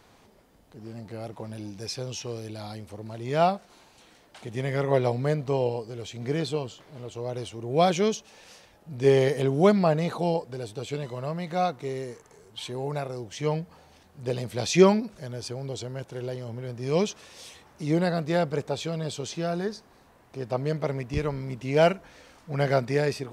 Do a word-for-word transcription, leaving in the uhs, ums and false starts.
que tienen que ver con el descenso de la informalidad, que tiene que ver con el aumento de los ingresos en los hogares uruguayos, del buen manejo de la situación económica que llevó a una reducción de la inflación en el segundo semestre del año dos mil veintidós y de una cantidad de prestaciones sociales que también permitieron mitigar una cantidad de circunstancias